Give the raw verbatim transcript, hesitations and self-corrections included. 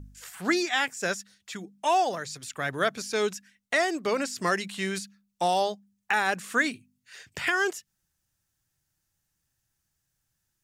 free access to all our subscriber episodes, and bonus Smarty Cues, all ad-free. Parents